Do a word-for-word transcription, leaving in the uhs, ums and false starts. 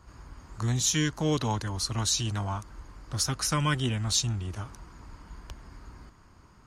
群衆行動で恐ろしいのはどさくさ紛れの真理だ。